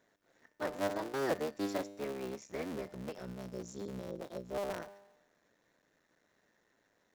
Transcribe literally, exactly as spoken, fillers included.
like for example that they teach us theories then we have to make a magazine or whatever lah